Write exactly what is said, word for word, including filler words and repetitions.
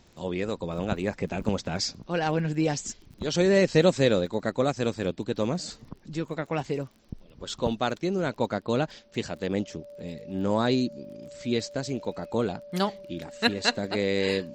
Oviedo, Covadonga Díaz, ¿qué tal? ¿Cómo estás? Hola, buenos días. Yo soy de cero cero, de Coca-Cola cero cero. ¿Tú qué tomas? Yo Coca-Cola cero. Bueno, pues compartiendo una Coca-Cola, fíjate, Menchu, eh, no hay fiesta sin Coca-Cola. No. Y la fiesta que